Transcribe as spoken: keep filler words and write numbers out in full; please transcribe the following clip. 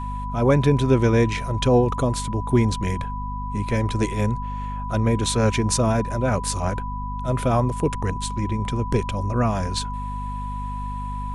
I went into the village and told Constable Queensmead. He came to the inn and made a search inside and outside, and found the footprints leading to the pit on the rise.